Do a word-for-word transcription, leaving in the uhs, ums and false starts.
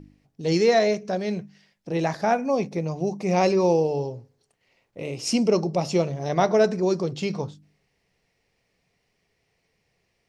La idea es también relajarnos y que nos busques algo eh, sin preocupaciones. Además, acordate que voy con chicos.